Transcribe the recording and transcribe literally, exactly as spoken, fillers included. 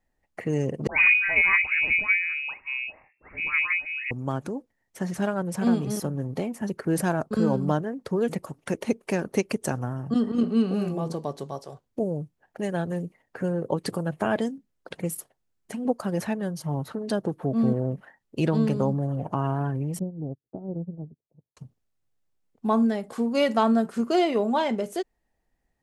그 엄마도 사실 사랑하는 응, 사람이 응, 있었는데 사실 그 사람 그 응, 엄마는 돈을 택, 택, 택, 택했잖아. 응, 응, 응, 응, 음, 맞아, 맞아, 맞아. 어. 근데 나는 그 어쨌거나 딸은 그렇게 스- 행복하게 살면서 손자도 응, 보고 이런 게 응. 너무 아 인생이 없다 이런 생각이 들었어. 맞네. 그게, 나는 그게 영화의 메시지